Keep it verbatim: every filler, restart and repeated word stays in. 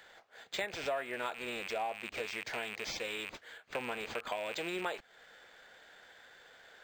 chances are you're not getting a job because you're trying to save for money for college. I mean, you might